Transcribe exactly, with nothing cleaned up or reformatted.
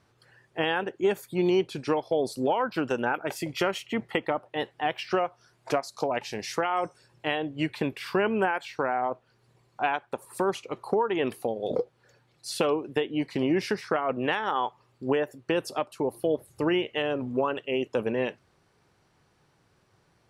And if you need to drill holes larger than that, I suggest you pick up an extra dust collection shroud, and you can trim that shroud at the first accordion fold so that you can use your shroud now with bits up to a full three and one eighth of an inch.